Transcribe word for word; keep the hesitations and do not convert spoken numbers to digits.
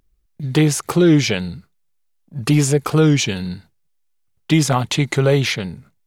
Disclusion, disocclusion, disarticulation.